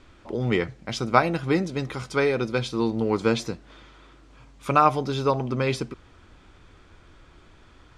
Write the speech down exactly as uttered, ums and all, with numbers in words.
Onweer. Er staat weinig wind, windkracht twee uit het westen tot het noordwesten. Vanavond is het dan op de meeste plaatsen